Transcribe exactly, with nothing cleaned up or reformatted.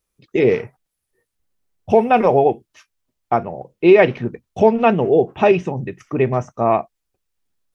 で、こんなのを、あの、エーアイ に聞くで、こんなのを Python で作れますか？